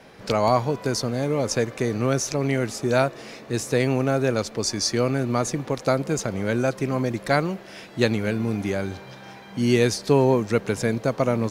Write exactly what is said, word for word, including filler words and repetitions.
Trabajo tesonero hacer que nuestra universidad esté en una de las posiciones más importantes a nivel latinoamericano y a nivel mundial. Y esto representa para nosotros